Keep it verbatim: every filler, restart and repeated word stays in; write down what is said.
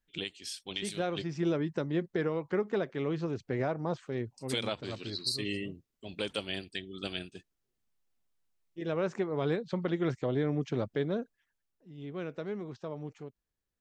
El X, buenísimo. Sí, claro, sí, sí la vi también, pero creo que la que lo hizo despegar más fue Fue obviamente rápido, por Rápido y eso Furioso, ¿no? sí, completamente, completamente. Y la verdad es que vale- son películas que valieron mucho la pena. Y bueno, también me gustaba mucho.